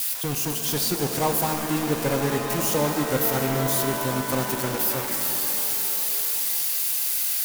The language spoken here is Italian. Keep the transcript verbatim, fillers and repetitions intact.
C'è un successivo crowdfunding per avere più soldi per fare i nostri piani Practical Effects.